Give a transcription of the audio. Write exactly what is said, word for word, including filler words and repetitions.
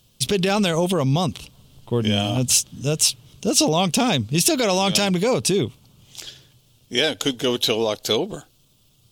He's been down there over a month, Gordon. Yeah. That's that's that's a long time. He's still got a long yeah. time to go, too. Yeah, it could go till October.